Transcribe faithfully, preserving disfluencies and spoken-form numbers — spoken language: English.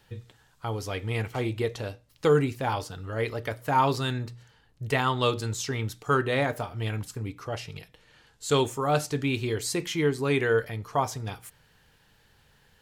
I was like, man, if I could get to thirty thousand, right? Like a thousand downloads and streams per day, I thought, man, I'm just going to be crushing it. So for us to be here six years later and crossing that,